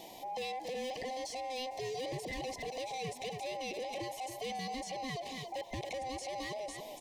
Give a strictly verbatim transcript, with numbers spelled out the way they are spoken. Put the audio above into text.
Nacionales.